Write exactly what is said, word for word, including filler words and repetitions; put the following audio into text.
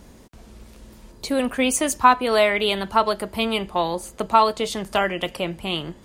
To increase his popularity in the public opinion polls, the politician started a campaign.